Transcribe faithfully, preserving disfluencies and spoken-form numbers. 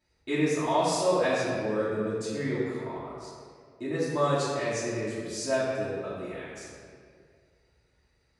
It is also, as it were, the material cause, inasmuch as it is receptive of the accident.